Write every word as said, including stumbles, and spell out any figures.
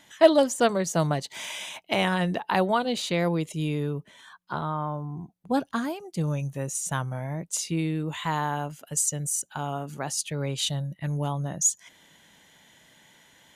I love summer so much. And I want to share with you um, what I'm doing this summer to have a sense of restoration and wellness.